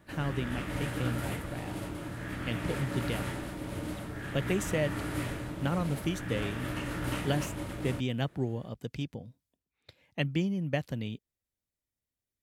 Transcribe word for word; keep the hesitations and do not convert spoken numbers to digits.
how they might take in that crab and put him to death. But they said, not on the feast day, lest there be an uproar of the people. And being in Bethany,